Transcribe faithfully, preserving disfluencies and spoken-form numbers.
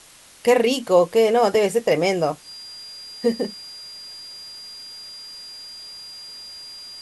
Qué rico, qué no, debe ser tremendo.